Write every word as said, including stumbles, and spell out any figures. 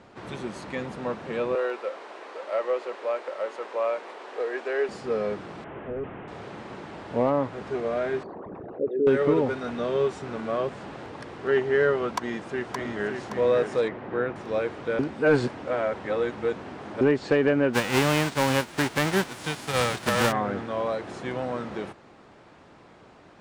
Just his skin's more paler, the, the eyebrows are black, the eyes are black. But right there's the head. Wow. The two eyes. That's right really there cool. Would have been the nose and the mouth. Right here would be three fingers. Three well, fingers. That's like birth, life, death. There's uh, yellow, but. Do they say then that the aliens only have three fingers? It's just a uh, carving and all that, because you won't want to do.